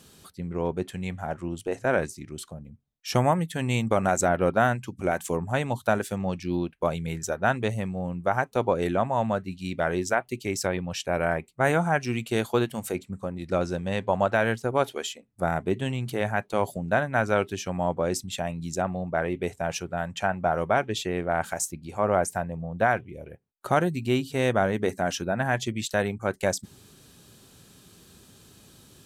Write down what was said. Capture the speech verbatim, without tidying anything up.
رو بتونیم هر روز بهتر از دیروز کنیم. شما میتونین با نظر دادن تو پلتفرم‌های مختلف موجود، با ایمیل زدن بهمون و حتی با اعلام آمادگی برای ضبط کیس‌های مشترک و یا هر جوری که خودتون فکر می‌کنید لازمه با ما در ارتباط باشین و بدونین که حتی خوندن نظرات شما باعث میشه انگیزمون برای بهتر شدن چند برابر بشه و خستگی‌ها رو از تنمون در بیاره. کار دیگه‌ای که برای بهتر شدن هرچه بیشتر این پادکست